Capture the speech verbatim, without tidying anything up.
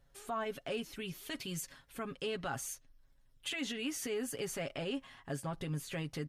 five A three thirties from Airbus. Treasury says S A A has not demonstrated